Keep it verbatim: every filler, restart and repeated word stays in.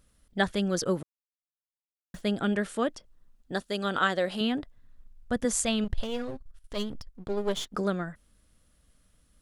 Nothing was over, nothing underfoot, nothing on either hand, but the same pale, faint, bluish glimmer.